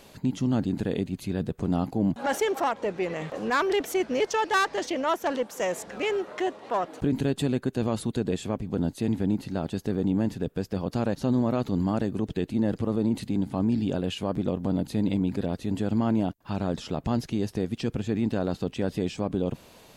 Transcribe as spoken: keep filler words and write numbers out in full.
niciuna dintre edițiile de până acum. Mă simt foarte bine. N-am lipsit niciodată și nu o să lipsesc. Vin cât pot. Printre cele câteva sute de șvapi bănățeni veniți la acest eveniment de peste hotare s-a numărat un mare grup de tineri proveniți din familii ale șvabilor bănățeni emigrați în Germania. Harald Schlapanski este vicepreședinte al Asociației Șvabilor